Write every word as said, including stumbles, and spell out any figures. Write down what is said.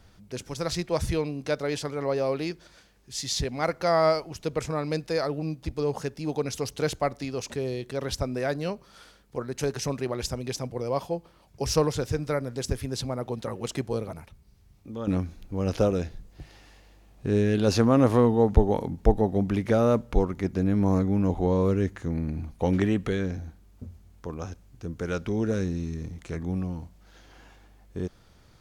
Después de la situación que atraviesa el Real Valladolid, si se marca usted personalmente algún tipo de objetivo con estos tres partidos que, que restan de año, por el hecho de que son rivales también que están por debajo, o solo se centra en el de este fin de semana contra el Huesca y poder ganar. Bueno, buenas tardes. Eh, la semana fue un poco, un poco complicada porque tenemos algunos jugadores con, con gripe por las temperaturas y que algunos... Eh,